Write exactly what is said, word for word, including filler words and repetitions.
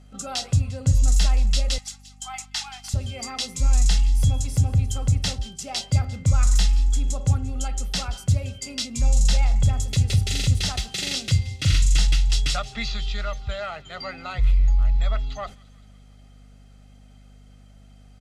God eagle is my side better. Show you how it's done. Smoky, smoky, toky, toky, jack out the box. Keep up on you like a fox. J thing, you know that. Bounce to this speakers type of thing. That piece of shit up there, I never liked him. I never trusted him.